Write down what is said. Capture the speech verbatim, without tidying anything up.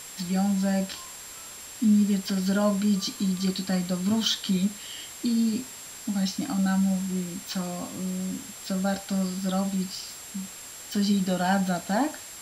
związek i nie wie co zrobić, i idzie tutaj do wróżki i właśnie ona mówi, co, co warto zrobić, coś jej doradza, tak?